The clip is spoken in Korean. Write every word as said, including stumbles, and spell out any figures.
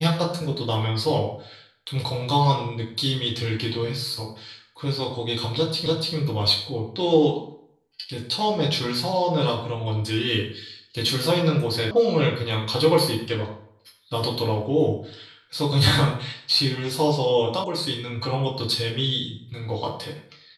향 같은 것도 나면서 좀 건강한 느낌이 들기도 했어. 그래서 거기 감자튀김도 맛있고 또 이게 처음에 줄 서느라 그런 건지 이렇게 줄 서 있는 곳에 뽕을 그냥 가져갈 수 있게 막 놔뒀더라고. 그래서 그냥 줄 서서 따볼 수 있는 그런 것도 재미있는 것 같아.